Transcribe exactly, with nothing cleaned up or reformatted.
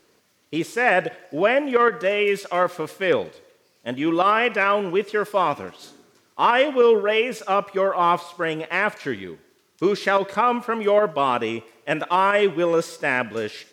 He said, when your days are fulfilled and you lie down with your fathers, I will raise up your offspring after you, who shall come from your body, and I will establish